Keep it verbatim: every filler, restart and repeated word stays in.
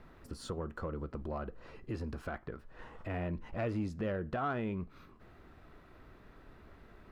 the sword coated with the blood isn't effective. And as he's there dying,